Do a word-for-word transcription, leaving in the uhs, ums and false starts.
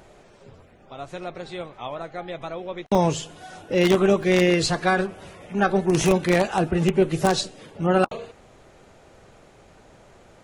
Para hacer la presión, ahora cambia para Hugo Vitale. Eh, yo creo que sacar una conclusión que al principio quizás no era la...